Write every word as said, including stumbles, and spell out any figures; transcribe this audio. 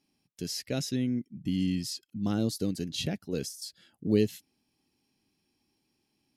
discussing these milestones and checklists with